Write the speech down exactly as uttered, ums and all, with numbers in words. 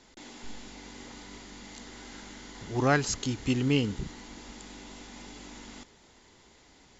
уральский пельмень